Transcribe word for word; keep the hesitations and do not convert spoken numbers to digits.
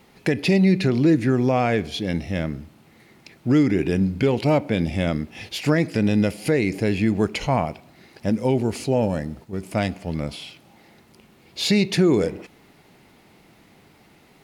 Continue to live your lives in Him, rooted and built up in Him, strengthened in the faith as you were taught, and overflowing with thankfulness. See to it